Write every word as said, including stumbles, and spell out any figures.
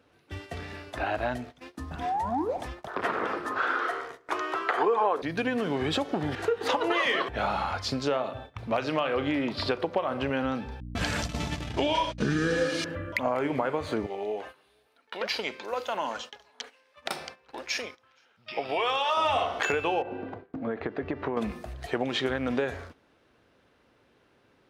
따란. 뭐야, 니들이는 이거 왜 자꾸 삼리? 야, 진짜 마지막 여기 진짜 똑바로 앉으면은. 우와! 아, 이거 많이 봤어 이거. 뿔충이 뿔났잖아. 뿔충이. 어, 뭐야! 그래도 오늘 이렇게 뜻깊은 개봉식을 했는데